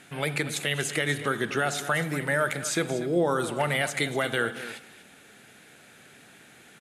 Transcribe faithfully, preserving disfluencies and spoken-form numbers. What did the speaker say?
Lincoln's famous Gettysburg Address framed the American Civil War as one asking whether